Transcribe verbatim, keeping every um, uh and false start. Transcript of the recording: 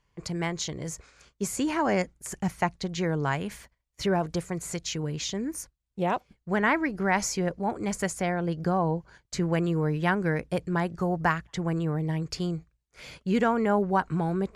to mention is, you see how it's affected your life throughout different situations? Yep. When I regress you, it won't necessarily go to when you were younger. It might go back to when you were nineteen. You don't know what moment